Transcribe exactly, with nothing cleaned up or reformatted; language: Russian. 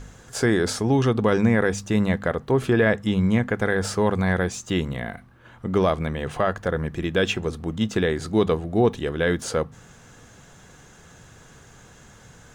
Служат больные растения картофеля и некоторые сорные растения. Главными факторами передачи возбудителя из года в год являются